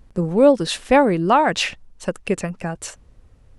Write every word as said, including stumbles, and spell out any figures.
"The world is very large," said Kit and Kat.